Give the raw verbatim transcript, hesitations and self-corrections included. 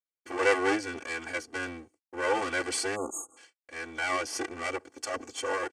for whatever reason, and has been rolling ever since. And now it's sitting right up at the top of the chart.